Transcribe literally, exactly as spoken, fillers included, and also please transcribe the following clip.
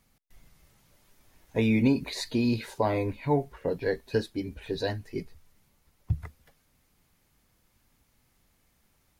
A unique ski flying hill project has been presented.